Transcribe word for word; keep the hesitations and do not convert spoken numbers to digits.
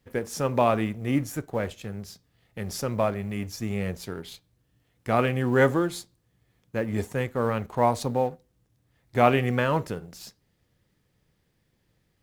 that somebody needs the questions and somebody needs the answers. Got any rivers that you think are uncrossable? Got any mountains